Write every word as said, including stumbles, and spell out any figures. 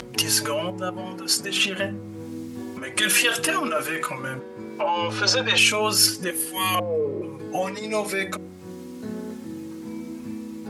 dix secondes avant de se déchirer. Mais quelle fierté on avait quand même. On faisait des choses, des fois, on innovait.